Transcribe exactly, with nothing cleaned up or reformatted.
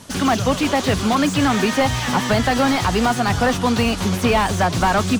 mať počítače v Monikinom byte a v Pentagóne a vymazaná korešpondícia za dva roky